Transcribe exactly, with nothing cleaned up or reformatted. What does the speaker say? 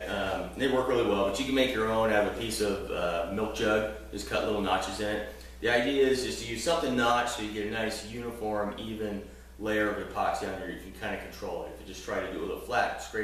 Um, they work really well, but you can make your own. I have a piece of uh, milk jug, just cut little notches in it. The idea is just to use something notched so you get a nice uniform, even layer of epoxy on there. You can kind of control it. If you just try to do it with a flat, scrape